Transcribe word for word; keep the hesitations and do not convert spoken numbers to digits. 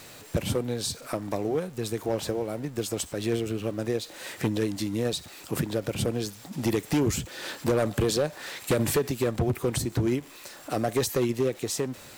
persones amb vàlua des de qualsevol àmbit, des dels pagesos i els ramaders fins a enginyers o fins a persones directius de l'empresa que han fet i que han pogut constituir amb aquesta idea que sempre